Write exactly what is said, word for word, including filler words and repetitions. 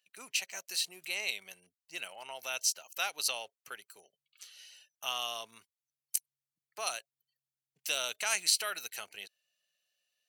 like, ooh, check out this new game, and you know, on all that stuff. That was all pretty cool. Um, but the guy who started the company,